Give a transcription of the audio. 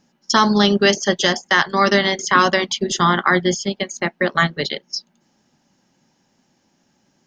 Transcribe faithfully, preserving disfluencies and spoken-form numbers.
Some linguists suggest that Northern and Southern Tutchone are distinct and separate languages.